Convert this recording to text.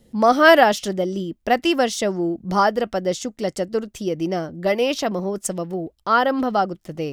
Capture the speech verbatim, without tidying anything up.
ಮಹಾರಾಷ್ಟ್ರದಲ್ಲಿ ಪ್ರತಿವರ್ಷವೂ ಭಾದ್ರಪದ ಶುಕ್ಲ ಚತುರ್ಥಿಯ ದಿನ ಗಣೇಶ ಮಹೋತ್ಸವವು ಆರಂಭವಾಗುತ್ತದೆ.